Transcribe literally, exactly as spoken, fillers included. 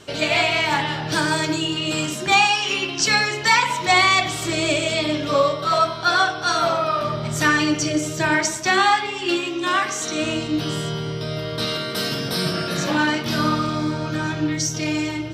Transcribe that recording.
Yeah, honey is nature's best medicine. Oh, oh, oh, oh. And scientists are studying our stings. So I don't understand.